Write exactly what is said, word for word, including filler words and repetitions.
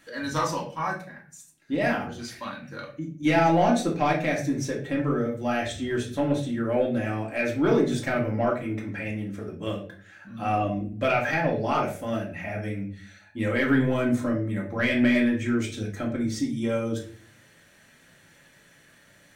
And it's also a podcast. Yeah. Which is fun, too. Yeah, I launched the podcast in September of last year, so it's almost a year old now, as really just kind of a marketing companion for the book. Mm-hmm. Um, but I've had a lot of fun having, you know, everyone from, you know, brand managers to company C E Os